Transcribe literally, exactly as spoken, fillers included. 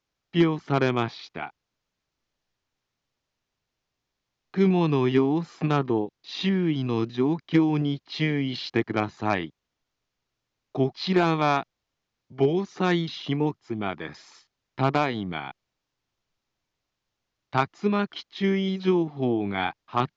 表されました。雲の様子など周囲の状況に注意してください。こちらは防災下妻です。ただいま竜巻注意情報が発